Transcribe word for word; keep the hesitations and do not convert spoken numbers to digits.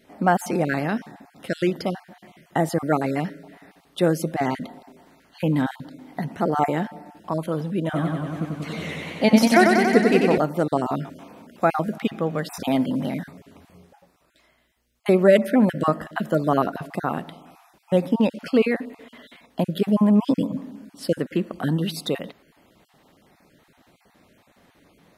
Maaseiah, Kelita, Azariah, Jozabad, Hanan, and Pelaiah, all those we know, instructed the people of the law while the people were standing there. They read from the book of the law of God, making it clear and giving the meaning so the people understood.